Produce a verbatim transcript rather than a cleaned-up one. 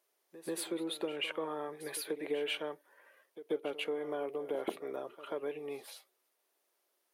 نصف روز دانشگاه هم، نصف دیگرش هم به بچه های مردم درس میدم. خبری نیست.